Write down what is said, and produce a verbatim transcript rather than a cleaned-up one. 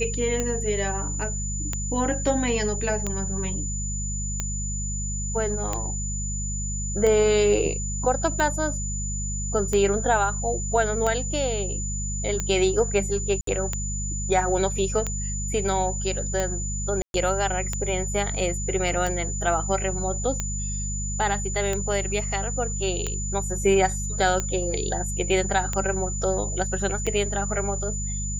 ¿Qué quieres hacer a, a corto, mediano plazo, más o menos? Bueno, de corto plazo es conseguir un trabajo, bueno, no el que el que digo que es el que quiero ya uno fijo, sino quiero de- donde quiero agarrar experiencia es primero en el trabajo remotos para así también poder viajar porque no sé si has escuchado que las que tienen trabajo remoto, las personas que tienen trabajo remotos